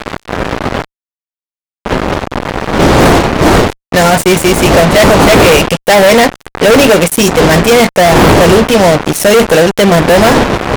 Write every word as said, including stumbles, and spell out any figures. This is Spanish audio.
No, sí, sí, sí, confía, confía que, que está buena. Lo único que sí, te mantiene hasta, hasta el último episodio, hasta la última toma,